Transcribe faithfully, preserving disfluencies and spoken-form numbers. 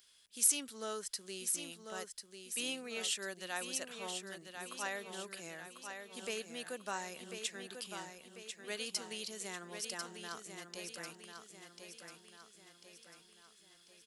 He seemed loath to leave me, but being reassured that I was at home and required no care, he bade me goodbye and returned to camp, ready to lead his animals down the mountain at daybreak.